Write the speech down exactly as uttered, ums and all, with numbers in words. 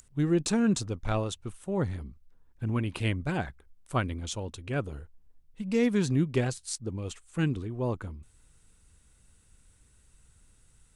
We returned to the palace before him, and when he came back, finding us all together, he gave his new guests the most friendly welcome.